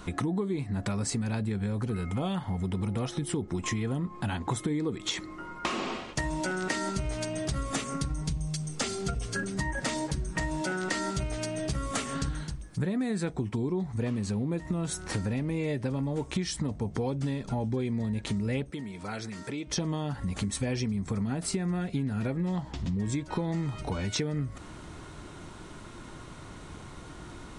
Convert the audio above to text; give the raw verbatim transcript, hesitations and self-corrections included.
I krugovi na talasima Radio Beograda dva, ovu dobrodošlicu upućuje vam Ranko Stojilović. Vreme je za kulturu, vreme je za umetnost, vreme je da vam ovo kišno popodne obojimo nekim lepim i važnim pričama, nekim svežim informacijama i naravno muzikom koja će vam